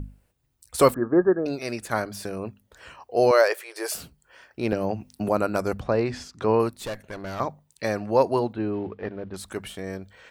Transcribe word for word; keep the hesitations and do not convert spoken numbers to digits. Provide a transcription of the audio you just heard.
So if you're visiting anytime soon, or if you just, you know, want another place, go check them out. And what we'll do in the description